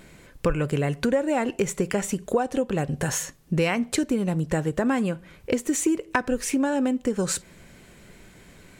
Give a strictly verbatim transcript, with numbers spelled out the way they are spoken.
por lo que la altura real es de casi cuatro plantas. De ancho tiene la mitad de tamaño, es decir, aproximadamente dos.